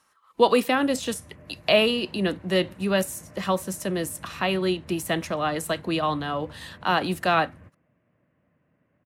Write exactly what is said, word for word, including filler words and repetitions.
What we found is just, A, you know, the U S health system is highly decentralized, like we all know. Uh, you've got